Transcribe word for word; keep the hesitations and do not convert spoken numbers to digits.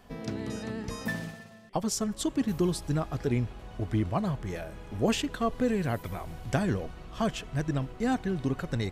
අවසන් සුපිරි දොළොස් දින අතරින් ඔබේ මනාපය වෝෂිකා පෙරේරාට නම් ඩයලොග් හච් නැතිනම් එයාටෙල් දුරකථනය